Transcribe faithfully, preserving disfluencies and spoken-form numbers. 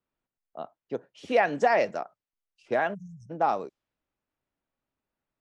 啊，就现在的全国人大委